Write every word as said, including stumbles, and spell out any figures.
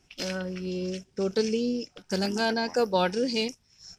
ये टोटली तेलंगाना का बॉर्डर है